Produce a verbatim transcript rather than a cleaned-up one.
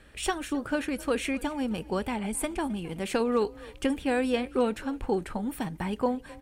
上述课税措施将为美国带来三兆美元的收入。整体而言，若川普重返白宫，